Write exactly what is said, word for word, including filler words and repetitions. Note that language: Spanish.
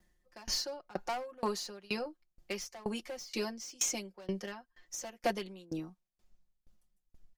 Caso a Paulo Osorio, esta ubicación sí se encuentra cerca del Miño.